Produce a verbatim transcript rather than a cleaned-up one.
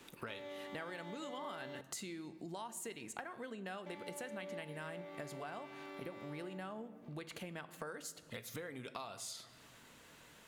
Right. Now we're going to move on to Lost Cities. I don't really know. They, it says nineteen ninety-nine as well. I don't really know which came out first. It's very new to us.